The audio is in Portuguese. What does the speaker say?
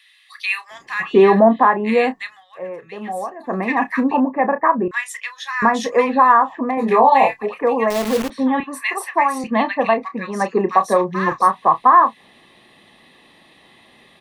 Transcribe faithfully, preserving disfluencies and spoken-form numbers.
Porque eu montaria, Porque eu montaria é, demora, é, também, demora assim, também, assim como quebra-cabeça. Mas eu já Mas acho, eu já acho melhor, porque o Lego ele tem as instruções, né? Você vai seguindo aquele papelzinho passo a passo.